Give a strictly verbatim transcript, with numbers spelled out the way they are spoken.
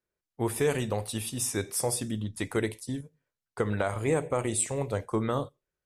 Ofer identifie cette sensibilité collective comme la réapparition d'un commun